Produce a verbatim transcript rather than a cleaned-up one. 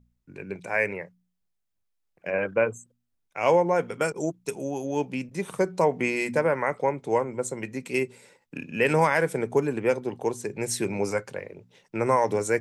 الامتحان يعني. آه بس اه والله ب- ب- وبت- و- وبيديك خطة وبيتابع معاك وان تو وان، مثلا بيديك ايه، لان هو عارف ان كل اللي بياخدوا الكورس نسيوا المذاكرة يعني، ان انا اقعد واذاكر